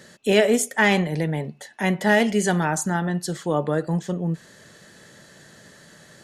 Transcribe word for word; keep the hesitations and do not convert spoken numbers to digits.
Er ist ein Element, ein Teil dieser Maßnahmen zur Vorbeugung von Unfällen.